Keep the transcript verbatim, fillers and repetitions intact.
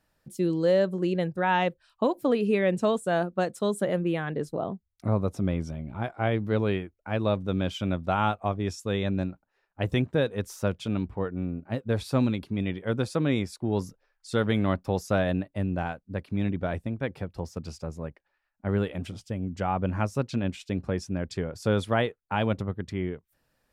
to live, lead, and thrive, hopefully here in Tulsa, but Tulsa and beyond as well. Oh, that's amazing. I, I really, I love the mission of that, obviously. And then I think that it's such an important, I, there's so many community, or there's so many schools serving North Tulsa and in that, that community. But I think that KIPP Tulsa just does like a really interesting job and has such an interesting place in there too. So it's right. I went to Booker T